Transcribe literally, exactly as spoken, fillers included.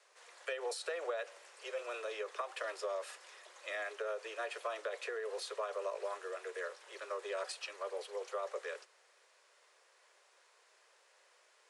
They will stay wet even when the uh, pump turns off, and uh, the nitrifying bacteria will survive a lot longer under there, even though the oxygen levels will drop a bit.